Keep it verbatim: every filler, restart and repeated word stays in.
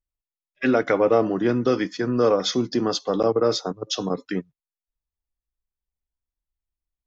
Él acabará muriendo diciendo las últimas palabras a Nacho Martín.